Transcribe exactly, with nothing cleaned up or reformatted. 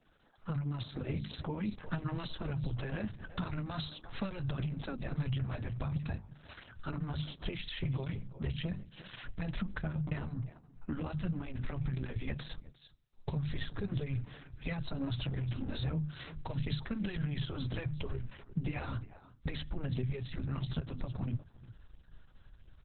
Am rămas exclui, am rămas fără putere, am rămas fără dorința de a merge mai departe, am rămas triști și goi. De ce? Pentru că mi-am luat în mâini propriile vieți, confiscându-i viața noastră lui Dumnezeu, confiscându-i lui Iisus dreptul de a dispune de viețile noastre după cum